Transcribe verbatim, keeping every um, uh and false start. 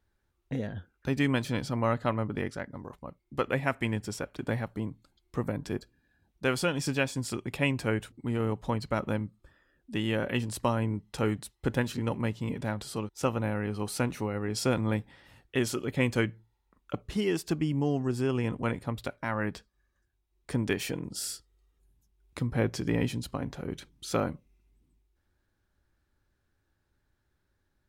Yeah. They do mention it somewhere. I can't remember the exact number of my, but they have been intercepted. They have been prevented. There were certainly suggestions that the cane toad, your point about them, the uh, Asian spine toads potentially not making it down to sort of southern areas or central areas, certainly, is that the cane toad appears to be more resilient when it comes to arid conditions compared to the Asian spine toad. So,